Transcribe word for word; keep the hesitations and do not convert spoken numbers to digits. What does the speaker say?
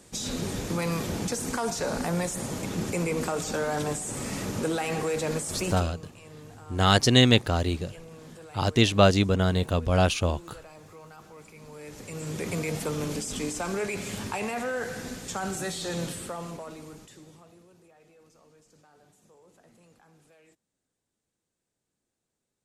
उस्ताद, नाचने में कारीगर, आतिशबाजी बनाने का बड़ा शौक।